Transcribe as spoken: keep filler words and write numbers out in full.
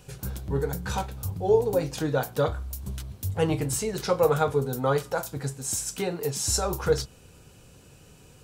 We're going to cut all the way through that duck. And you can see the trouble I have with the knife. That's because the skin is so crisp.